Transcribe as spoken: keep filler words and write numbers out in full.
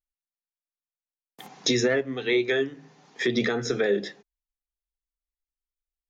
Dieselben Regeln für die ganze Welt.